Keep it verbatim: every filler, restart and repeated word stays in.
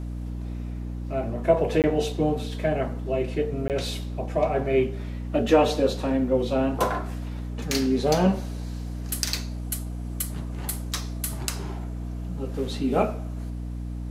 I don't know, a couple tablespoons. It's kind of like hit and miss. I'll pro I may adjust as time goes on. Turn these on. Let those heat up.